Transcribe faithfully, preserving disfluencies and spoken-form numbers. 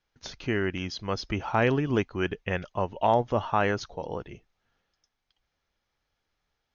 securities must be highly liquid and of the highest quality.